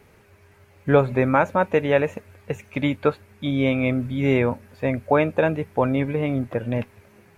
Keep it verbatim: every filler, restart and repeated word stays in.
Los demás materiales escritos y en en video se encuentran disponibles en Internet.